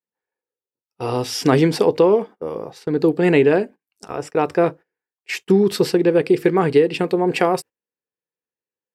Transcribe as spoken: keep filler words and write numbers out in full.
A snažím se o to, asi mi to úplně nejde, ale zkrátka čtu, co se kde v jakých firmách děje, když na to mám čas.